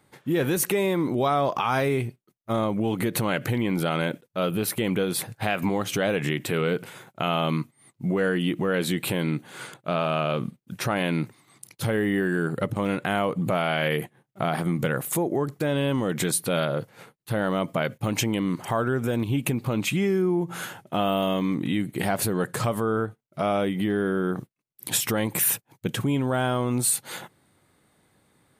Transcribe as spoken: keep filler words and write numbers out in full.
Yeah, this game, while I uh, will get to my opinions on it, uh, this game does have more strategy to it, um, where you, whereas you can uh, try and tire your opponent out by uh, having better footwork than him, or just uh, tire him out by punching him harder than he can punch you. Um, you have to recover uh, your strength between rounds.